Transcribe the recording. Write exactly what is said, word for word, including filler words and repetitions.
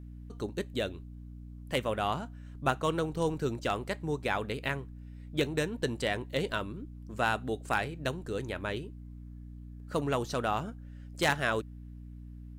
cũng ít dần. Thay vào đó, bà con nông thôn thường chọn cách mua gạo để ăn, dẫn đến tình trạng ế ẩm và buộc phải đóng cửa nhà máy. Không lâu sau đó, cha Hào